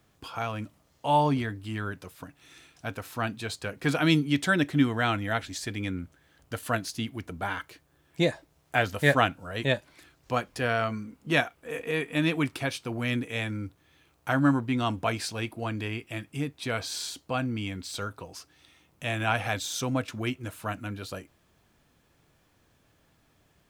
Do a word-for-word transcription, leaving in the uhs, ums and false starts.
piling all your gear at the front, at the front, just to, because I mean, you turn the canoe around and you're actually sitting in the front seat with the back, yeah, as the yeah. front, right? Yeah. But um, yeah, it, and it would catch the wind, and I remember being on Bice Lake one day, and it just spun me in circles, and I had so much weight in the front, and I'm just like,